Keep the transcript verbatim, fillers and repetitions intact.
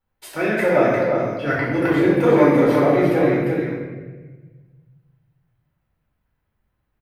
Talla acabat, ja que no presenta l'entresòl interior.